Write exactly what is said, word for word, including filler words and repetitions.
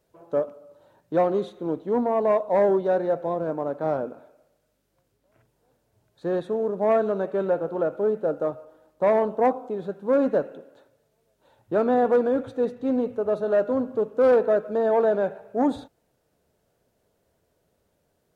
ja on istunud Jumala aujärje paremale käele. See suur vaenlane, kellega tuleb võidelda, ta on praktiliselt võidetud. Ja me võime üksteist kinnitada selle tuntud tõega, et me oleme usk